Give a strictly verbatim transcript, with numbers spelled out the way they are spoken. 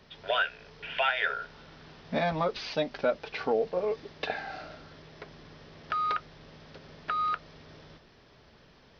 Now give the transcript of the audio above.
One, fire. And let's sink that patrol boat.